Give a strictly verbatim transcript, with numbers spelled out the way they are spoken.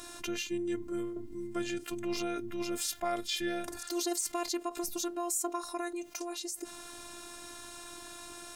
wcześniej nie będzie to duże, duże wsparcie. Duże wsparcie po prostu, żeby osoba chora nie czuła się z tym